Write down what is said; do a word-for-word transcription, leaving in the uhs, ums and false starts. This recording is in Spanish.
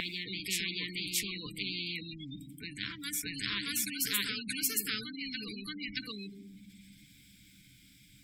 hayan hecho, hayan hecho eh, pues nada más, pues nada más, incluso estaban viendo con